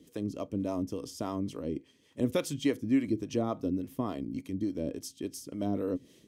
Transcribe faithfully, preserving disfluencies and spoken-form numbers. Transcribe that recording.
things up and down until it sounds right. And if that's what you have to do to get the job done, then fine, you can do that. It's it's a matter of